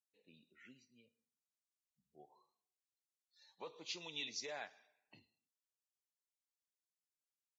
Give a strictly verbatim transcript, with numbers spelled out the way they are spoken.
этой жизни Бог. Вот почему нельзя